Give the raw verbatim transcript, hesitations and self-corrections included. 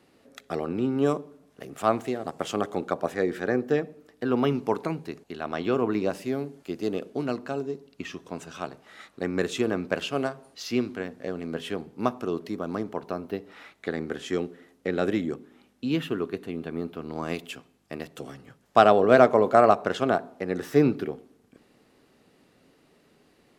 a los niños, la infancia, a las personas con capacidad diferente, es lo más importante y la mayor obligación que tiene un alcalde y sus concejales. La inversión en personas siempre es una inversión más productiva y más importante que la inversión en ladrillo. Y eso es lo que este ayuntamiento no ha hecho en estos años. Para volver a colocar a las personas en el centro